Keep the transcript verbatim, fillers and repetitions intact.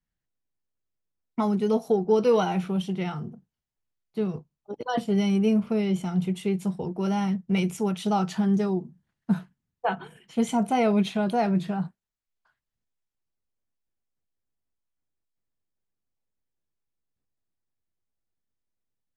啊，我觉得火锅对我来说是这样的，就我这段时间一定会想去吃一次火锅，但每次我吃到撑就想说下再也不吃了，再也不吃了。